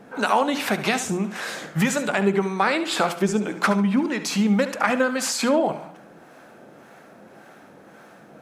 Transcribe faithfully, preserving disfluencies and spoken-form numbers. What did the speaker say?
Auch nicht vergessen, wir sind eine Gemeinschaft, wir sind eine Community mit einer Mission.